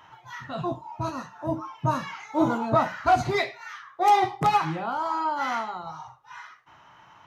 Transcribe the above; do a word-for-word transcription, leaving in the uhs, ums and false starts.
Oppa, oppa, oppa. Hans kick. Oppa. Ja.